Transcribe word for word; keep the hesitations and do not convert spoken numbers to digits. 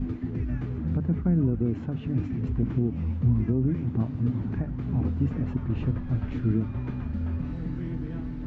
Butterfly lovers such as Mister Fu were worried about the impact of this exhibition on children.